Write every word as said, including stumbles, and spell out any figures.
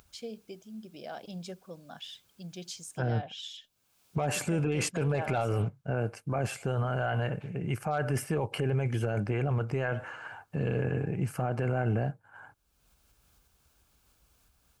Şey dediğin gibi ya ince konular, ince Evet. çizgiler Başlığı dikkat etmek değiştirmek lazım. lazım. Evet, başlığına yani ifadesi o kelime güzel değil ama diğer e, ifadelerle